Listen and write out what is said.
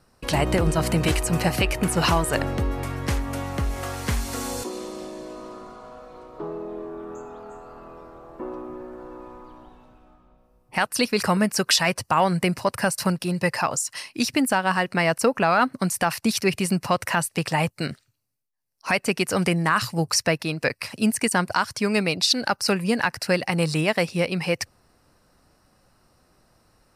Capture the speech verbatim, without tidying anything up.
Begleite uns auf dem Weg zum perfekten Zuhause. Herzlich willkommen zu Gescheit bauen, dem Podcast von Genböck Haus. Ich bin Sarah Halbmeier-Zoglauer und darf dich durch diesen Podcast begleiten. Heute geht es um den Nachwuchs bei Genböck. Insgesamt acht junge Menschen absolvieren aktuell eine Lehre hier im Head.